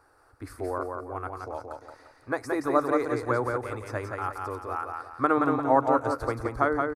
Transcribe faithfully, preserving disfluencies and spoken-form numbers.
before one o'clock. Next day delivery as well for any time after that. Minimum order is twenty pounds.